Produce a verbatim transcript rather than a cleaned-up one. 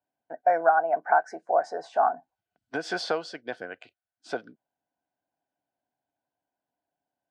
Iranian proxy forces, Sean. This is so significant.